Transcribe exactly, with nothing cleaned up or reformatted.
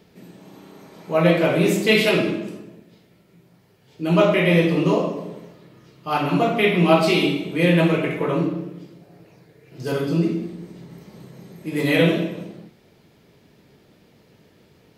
వాళ్ళ యొక్క registration number plate ఏదైతే ఉందో ఆ నెంబర్ ప్లేట్ మార్చి వేరే నెంబర్ పెట్టుకోవడం జరుగుతుంది. ఇది నేరం.